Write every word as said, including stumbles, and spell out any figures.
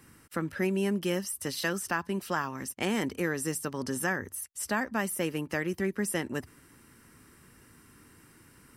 From premium gifts to show-stopping flowers and irresistible desserts, start by saving thirty-three percent with